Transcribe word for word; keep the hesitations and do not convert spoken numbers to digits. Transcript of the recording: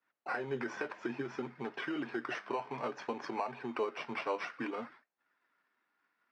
Einige Sätze hier sind natürlicher gesprochen als von so manchem deutschen Schauspieler.